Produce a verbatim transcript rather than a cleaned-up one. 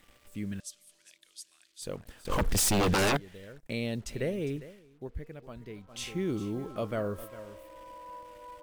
a few minutes before that goes live. So, so hope to see you there. And today, we're picking up on day two of our